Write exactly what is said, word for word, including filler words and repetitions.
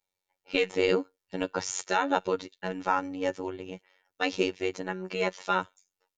Heddiw, yn ogystal â bod yn fan i addoli, mae hefyd yn amgueddfa.